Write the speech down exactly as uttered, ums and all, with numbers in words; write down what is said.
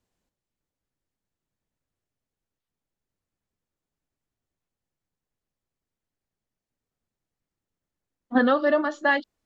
Hanover é uma cidade.